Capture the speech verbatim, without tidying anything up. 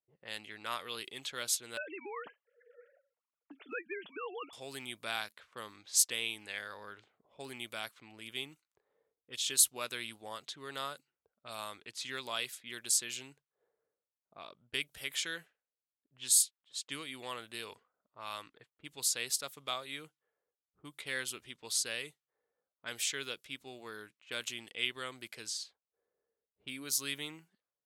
and you're not really interested in that anymore. It's like there's no one holding you back from staying there or holding you back from leaving. It's just whether you want to or not. Um, it's your life, your decision. Uh, big picture, just just do what you want to do. Um, if people say stuff about you, who cares what people say? I'm sure that people were judging Abram because he was leaving,